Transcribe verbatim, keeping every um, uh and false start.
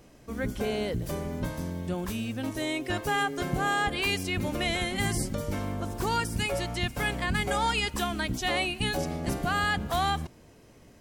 For a kid, don't even think about the parties you will miss. Of course things are different and I know you don't like change. It's part of